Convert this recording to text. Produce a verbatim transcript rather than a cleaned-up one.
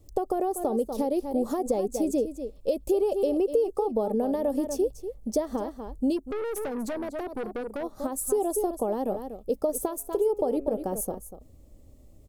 ପୁସ୍ତକର ସମୀକ୍ଷାରେ କୁହାଯାଇଛି ଯେ ଏଥିରେ ଏମିତି ଏକ ବର୍ଣ୍ଣନା ରହିଛି ଯାହା ନିପୁଣ ସଂଯମତା ପୂର୍ବକ ହାସ୍ୟରସ କଳାର ଏକ ଶାସ୍ତ୍ରୀୟ ପରିପ୍ରକାଶ।